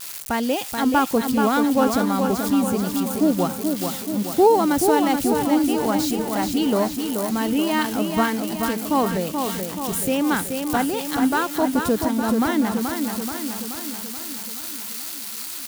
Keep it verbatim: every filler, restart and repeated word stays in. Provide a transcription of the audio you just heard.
Pale ambako kiwango cha maambukizi ni kikubwa. Mkuu wa masuala ya kiufundi wa shirika hilo, Maria Van Kerkhove, akisema pale ambako kutotangamana